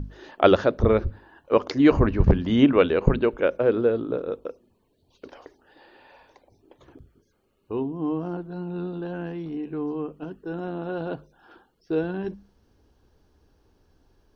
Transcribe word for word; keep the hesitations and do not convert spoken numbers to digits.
على خاطر وقت اللي يخرجوا في الليل ولا يخرجوا ك... ال... ال... وهذا الليل أتى سد